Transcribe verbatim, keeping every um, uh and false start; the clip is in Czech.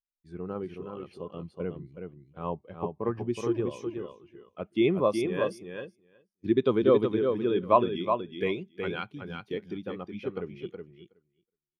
zrovna vyšlo a napsal tam první. první. A jako proč bys to dělal, dělal, že jo? A tím vlastně, tím vlastně kdyby to video, kdyby to video viděli dva lidi, dva lidi ty a nějaký dítě, který tam napíše první, první